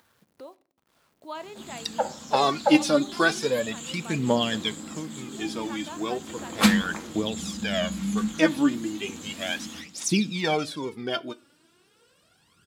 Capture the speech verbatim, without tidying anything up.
Um, it's unprecedented. Keep in mind that Putin is always well-prepared, well-staffed for every meeting he has. C E Os who have met with